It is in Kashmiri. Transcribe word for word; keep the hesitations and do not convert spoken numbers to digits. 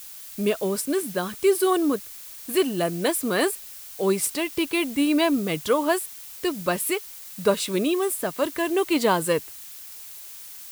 مےٚ اوس نہٕ زانٛہہ تہ زونمت ز لندنس منٛز اوسٹر ٹکٹ دیہ مےٚ میٹروہس تہٕ بسہِ دۄشوٕنی منٛز سفر کرنک اجازت۔